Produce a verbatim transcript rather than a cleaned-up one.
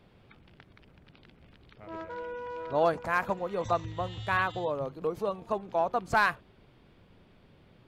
Rồi, Ca không có nhiều tầm. Vâng, Ca của đối phương không có tầm xa.